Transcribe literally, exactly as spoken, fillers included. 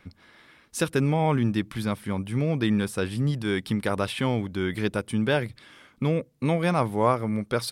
Certainement l'une des plus influentes du monde, et il ne s'agit ni de Kim Kardashian ou de Greta Thunberg. Non, non, rien à voir. Mon, perso-